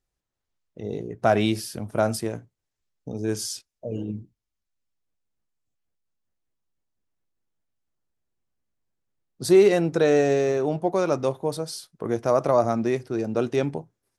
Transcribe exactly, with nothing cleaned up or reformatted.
eh, París, en Francia. Entonces, ahí, sí, entre un poco de las dos cosas, porque estaba trabajando y estudiando al tiempo.